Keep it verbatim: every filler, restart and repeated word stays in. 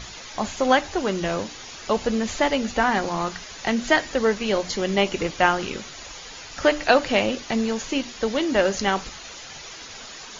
I'll select the window, open the Settings dialog, and set the reveal to a negative value. Click OK and you'll see that the windows now